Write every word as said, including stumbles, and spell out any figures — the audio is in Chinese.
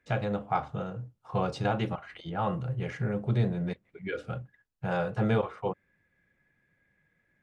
夏天的划分和其他地方是一样的，也是固定的那个月份。呃，它没有说